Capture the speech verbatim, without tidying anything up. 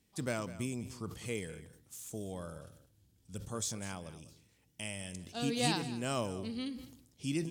about being prepared for the personality, and he, oh, yeah. he didn't know. Mm-hmm. He didn't.